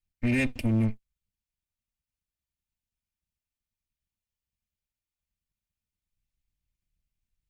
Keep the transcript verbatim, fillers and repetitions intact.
يا ريت والله.